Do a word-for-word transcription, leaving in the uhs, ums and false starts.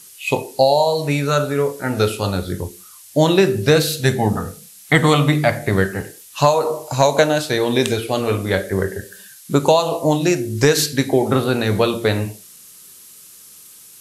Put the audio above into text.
So all these are zero and this one is zero. Only this decoder, it will be activated. How, how can I say only this one will be activated? Because only this decoder's enable pin